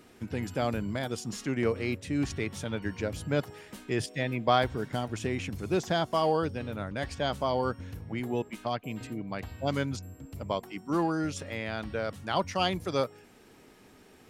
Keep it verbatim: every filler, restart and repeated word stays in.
Things down in Madison Studio A two. State Senator Jeff Smith is standing by for a conversation for this half hour. Then in our next half hour, we will be talking to Mike Clemens about the Brewers and uh, now trying for the